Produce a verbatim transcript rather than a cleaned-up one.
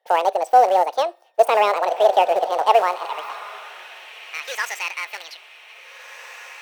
So I make them as full and real as I can. This time around, I wanted to create a character who could handle everyone and everything. Uh, he was also said, uh, filming and shooting.